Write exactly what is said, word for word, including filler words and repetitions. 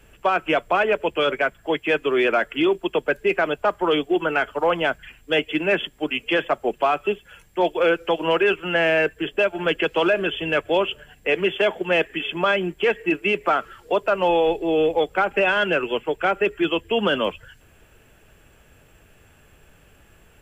Προσπάθεια πάλι από το Εργατικό Κέντρο Ηρακλείου που το πετύχαμε τα προηγούμενα χρόνια με κοινές υπουργικές αποφάσεις. Το, ε, το γνωρίζουν, ε, πιστεύουμε και το λέμε συνεχώς. Εμείς έχουμε επισημάνει και στη ΔΥΠΑ όταν ο, ο, ο κάθε άνεργος, ο κάθε επιδοτούμενος